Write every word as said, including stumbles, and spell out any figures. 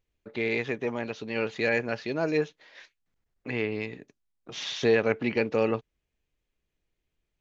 que ese tema de las universidades nacionales eh, se replica en todos los...